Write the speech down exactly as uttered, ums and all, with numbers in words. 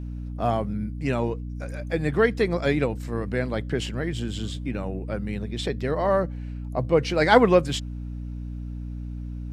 Um, you know, and the great thing, uh, you know, for a band like Piston Raisins is, you know, I mean, like I said, there are a bunch of, like, I would love to